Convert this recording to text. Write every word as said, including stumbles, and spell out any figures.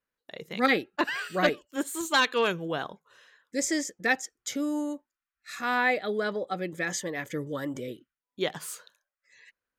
I think. Right, right. This is not going well. This is, that's too high a level of investment after one date. Yes.